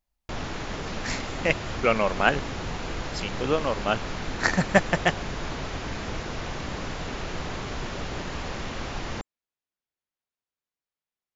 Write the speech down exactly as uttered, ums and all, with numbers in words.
Lo normal. cinco es lo normal.